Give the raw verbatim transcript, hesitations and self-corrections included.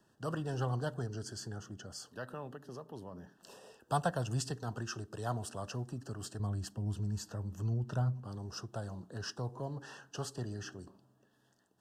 Dobrý deň, želám, ďakujem, že ste si našli čas. Ďakujem pekne za pozvanie. Pán Takáč, vy ste k nám prišli priamo z tlačovky, ktorú ste mali spolu s ministrom vnútra, pánom Šutajom Eštokom. Čo ste riešili?